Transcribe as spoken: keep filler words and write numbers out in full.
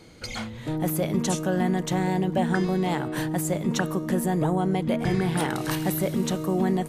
I sit and chuckle and I try and be humble now. I sit and chuckle cause I know I made it anyhow. I sit and chuckle when I